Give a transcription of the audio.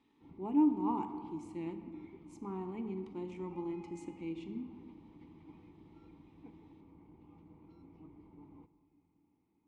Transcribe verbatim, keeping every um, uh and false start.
"What a lot," he said, smiling in pleasurable anticipation.